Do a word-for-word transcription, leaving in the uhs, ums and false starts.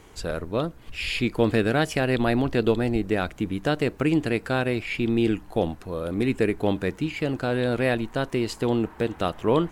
servă și Confederația are mai multe domenii de activitate, printre care și MILCOMP, Military Competition, care în realitate este un pentatlon